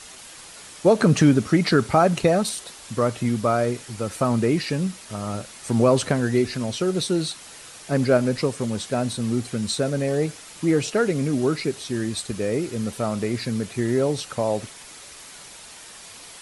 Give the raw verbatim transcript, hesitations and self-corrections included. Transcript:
Welcome to the Preacher Podcast, brought to you by the Foundation uh, from Wells Congregational Services. I'm John Mitchell from Wisconsin Lutheran Seminary. We are starting a new worship series today in the Foundation materials called